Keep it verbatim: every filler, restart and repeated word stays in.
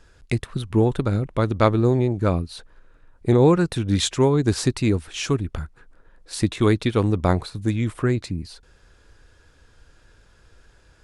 It was brought about by the Babylonian gods in order to destroy the city of Shurippak, situated on the banks of the Euphrates.